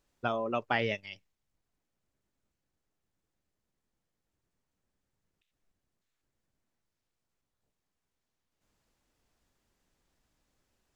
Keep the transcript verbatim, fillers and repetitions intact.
เราเราไปยังไง